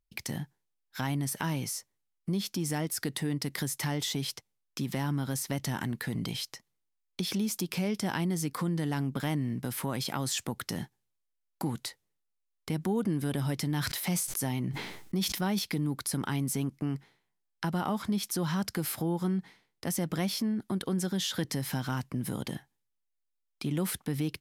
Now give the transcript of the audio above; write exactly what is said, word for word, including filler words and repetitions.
reines Eis, nicht die salzgetönte Kristallschicht, die wärmeres Wetter ankündigt. Ich ließ die Kälte eine Sekunde lang brennen, bevor ich ausspuckte. Gut. Der Boden würde heute Nacht fest sein, nicht weich genug zum Einsinken, aber auch nicht so hart gefroren, dass er brechen und unsere Schritte verraten würde. Die Luft bewegte